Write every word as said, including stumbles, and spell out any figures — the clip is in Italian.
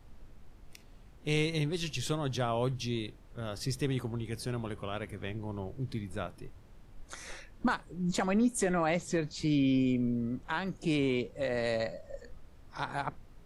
E, e invece ci sono già oggi uh, sistemi di comunicazione molecolare che vengono utilizzati? Ma diciamo iniziano a esserci anche eh, a, a